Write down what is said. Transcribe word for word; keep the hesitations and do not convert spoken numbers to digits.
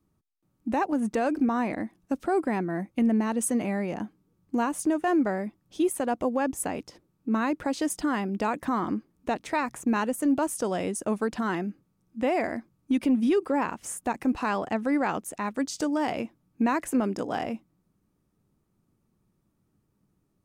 That was Doug Meyer, a programmer in the Madison area. Last November, he set up a website, my precious time dot com, that tracks Madison bus delays over time. There, you can view graphs that compile every route's average delay, maximum delay,